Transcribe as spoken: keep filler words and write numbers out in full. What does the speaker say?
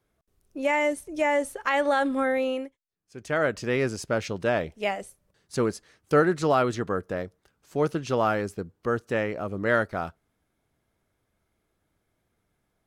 Yes, yes. I love Maureen. So, Tara, today is a special day. Yes. So it's third of July was your birthday. fourth of July is the birthday of America.